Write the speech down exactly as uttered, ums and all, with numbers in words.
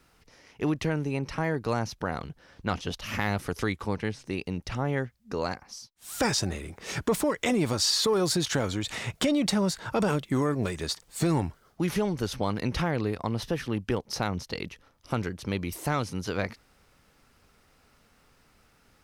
It would turn the entire glass brown, not just half or three quarters, the entire glass. Fascinating. Before any of us soils his trousers, can you tell us about your latest film? We filmed this one entirely on a specially built soundstage. Hundreds, maybe thousands of ex-